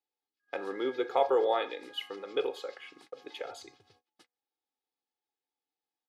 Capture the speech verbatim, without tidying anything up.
and remove the copper windings from the middle section of the chassis.